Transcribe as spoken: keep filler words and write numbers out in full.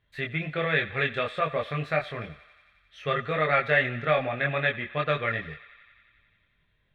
ଶିବୀଙ୍କର ଏଭଳି ଯଶ ପ୍ରଶଂସା ଶୁଣି ସ୍ୱର୍ଗର ରାଜା ଇନ୍ଦ୍ର ମନେ ମନେ ବିପଦ ଗଣିଲେ।